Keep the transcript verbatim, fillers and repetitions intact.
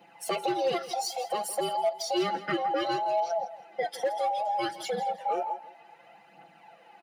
Sa carrière fit suite à celle de Pierre Alban Lanoux, le trophée d'ouverture du club.